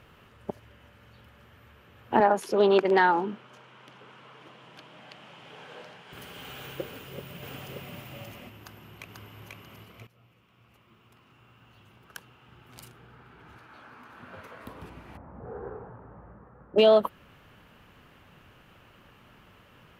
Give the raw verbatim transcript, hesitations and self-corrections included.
What else do we need to know? Wheel of